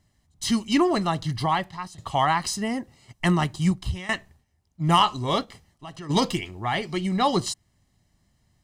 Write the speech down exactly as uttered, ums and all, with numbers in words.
to, you know, when like you drive past a car accident and like you can't not look, like you're looking, right? But you know it's